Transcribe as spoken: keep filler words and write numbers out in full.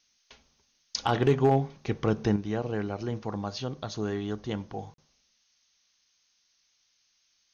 Agregó que pretendía revelar la información a su debido tiempo.